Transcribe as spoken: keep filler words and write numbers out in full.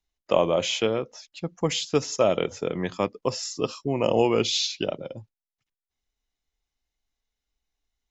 داداشت که پشت سرته میخواد استخونمو بشکنه.